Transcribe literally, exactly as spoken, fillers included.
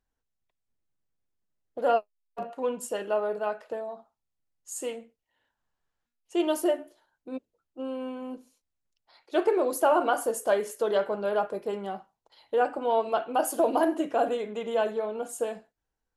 Rapunzel, la verdad, creo. Sí. Sí, no sé. Mm, mm, Creo que me gustaba más esta historia cuando era pequeña. Era como ma- más romántica, di- diría yo, no sé.